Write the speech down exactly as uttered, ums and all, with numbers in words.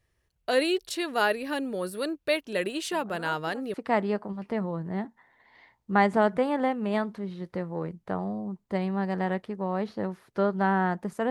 أریٖج چھِ واریاہن موضوعن پٮ۪ٹھ لڑیشہ بناوان یِم Classificaria como terror, né? Mas ela tem elementos de terror. Então, tem uma galera que gosta. Eu tô na terceira